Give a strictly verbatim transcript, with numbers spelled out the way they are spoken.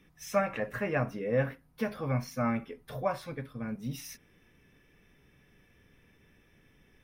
cinq la Treillardière, quatre-vingt-cinq trois cent quatre-vingt-dix